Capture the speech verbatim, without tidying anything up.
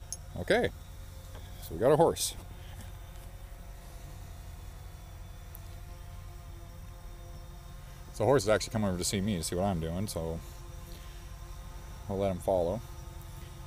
Okay, so we got a horse. So the horse is actually coming over to see me to see what I'm doing, so I'll let him follow.